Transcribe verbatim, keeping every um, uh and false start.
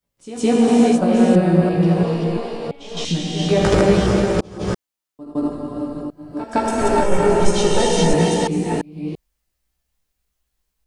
Тема как сказать читателя.